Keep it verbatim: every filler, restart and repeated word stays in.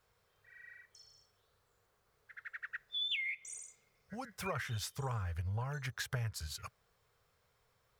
Wood thrushes thrive in large expanses of